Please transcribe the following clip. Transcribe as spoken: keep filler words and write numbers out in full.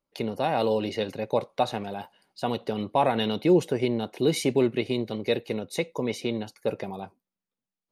kerkinud ajalooliselt rekordtasemele. Samuti on paranenud juustuhinnad, lõssipulbri hind on kerkinud sekkumishinnast kõrgemale.